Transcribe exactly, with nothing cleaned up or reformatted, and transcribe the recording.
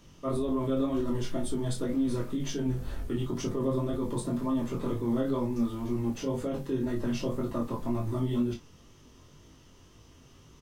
Bardzo dobrą wiadomość dla mieszkańców miasta Gnieźdza Kliczyn. W wyniku przeprowadzonego postępowania przetargowego złożono trzy oferty. Najtańsza oferta to ponad dwa miliony